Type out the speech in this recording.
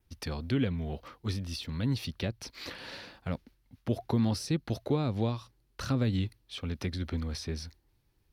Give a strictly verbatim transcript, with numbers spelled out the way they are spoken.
Éditeur de l'amour aux éditions Magnificat. Alors, pour commencer, pourquoi avoir travaillé sur les textes de Benoît seize ?